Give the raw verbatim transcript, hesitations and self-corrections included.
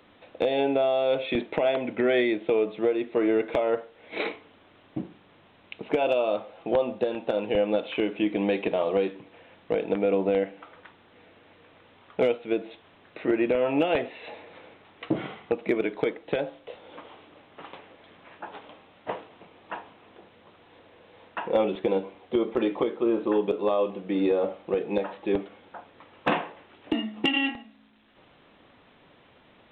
and uh, she's primed gray, so it's ready for your car. It's got uh, one dent on here. I'm not sure if you can make it out, right, right in the middle there. The rest of it's pretty darn nice. Let's give it a quick test. I'm just going to do it pretty quickly. It's a little bit loud to be uh, right next to.